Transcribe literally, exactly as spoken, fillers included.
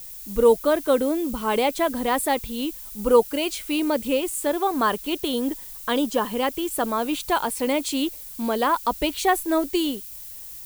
ब्रोकरकडून भाड्याच्या घरासाठी ब्रोकरेज फीमध्ये सर्व मार्केटिंग आणि जाहिराती समाविष्ट असण्याची मला अपेक्षाच नव्हती.